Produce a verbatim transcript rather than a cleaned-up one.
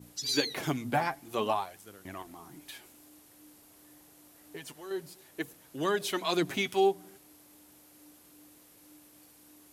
that combat the lies that are in our mind. It's words, if words from other people